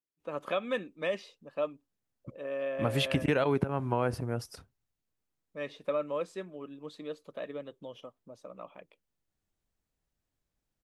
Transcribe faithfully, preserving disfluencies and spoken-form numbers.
انت هتخمن؟ ماشي نخمن. مفيش آه... كتير قوي تمن مواسم يا اسطى. ماشي، تمن مواسم، والموسم يا اسطى تقريبا اتناشر مثلا او حاجه.